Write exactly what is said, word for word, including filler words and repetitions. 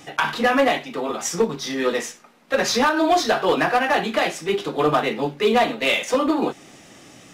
諦めないっていうところがすごく重要です。ただ市販の模試だとなかなか理解すべきところまで載っていないので、その部分を